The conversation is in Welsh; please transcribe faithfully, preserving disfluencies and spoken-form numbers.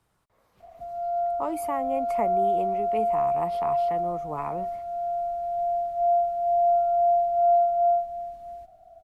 Oes angen tynnu unrhyw beth arall allan o'r wal?